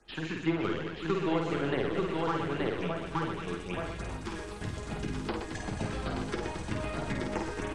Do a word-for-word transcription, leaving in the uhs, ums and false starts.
时事经纬，更多新闻内容，更多新闻内容，欢迎收听。